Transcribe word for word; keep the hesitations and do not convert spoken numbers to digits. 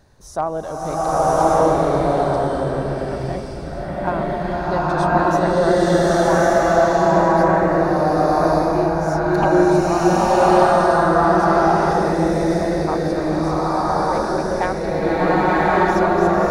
solid opaque color. Okay. Um, then just rinse that brush. These colors are making me captivate.